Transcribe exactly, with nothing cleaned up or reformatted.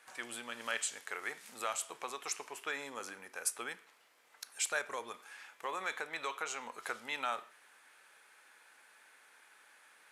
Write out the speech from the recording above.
uzimanje majčine krvi. Zašto? Pa zato što postoje invazivni testovi. Šta je problem? Problem je kad mi dokažemo, kad mi na